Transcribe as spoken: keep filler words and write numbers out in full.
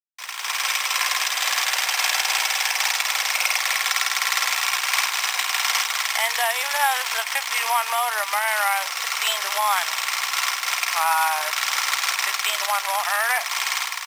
And uh, even though this is a fifty to one motor, I'm running around fifteen to one. Uh, fifteen to one won't hurt it.